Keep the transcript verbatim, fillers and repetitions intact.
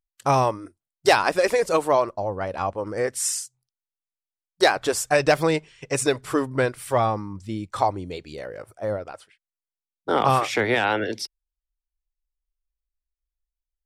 um, yeah, I, th- I think it's overall an all right album. It's, yeah, just uh, definitely it's an improvement from the Call Me Maybe era. era that's for sure. Oh, uh, for sure, yeah, and it's